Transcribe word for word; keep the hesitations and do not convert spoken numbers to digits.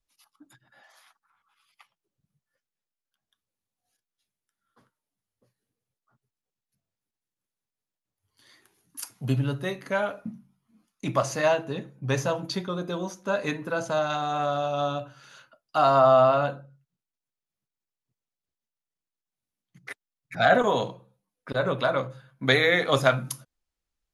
Biblioteca y paséate, ves a un chico que te gusta, entras a... a... Claro, claro, claro. Ve, o sea,